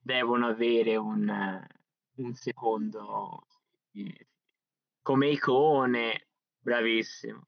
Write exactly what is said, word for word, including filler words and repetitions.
devono avere un, un secondo, come icone, bravissimo.